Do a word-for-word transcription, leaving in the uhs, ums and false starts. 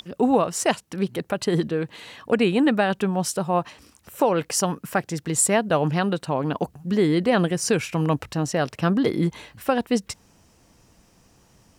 oavsett vilket parti du... Och det innebär att du måste ha folk som faktiskt blir sedda och omhändertagna och blir den resurs som de potentiellt kan bli. För att vi